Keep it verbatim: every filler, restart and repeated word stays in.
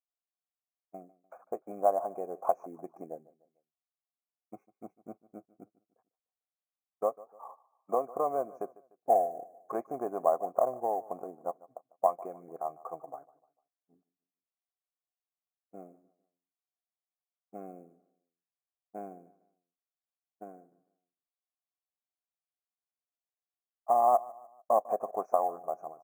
음, 인간의 한계를 다시 느끼는. 넌, 넌 그러면 이제 어 브레이킹 배드 말고는 다른 거 본 적 있나? 왕겜이랑 그런 거 말고. 음, 음, 음, 음. 아, 아 베터 콜 사울 맞아 맞아.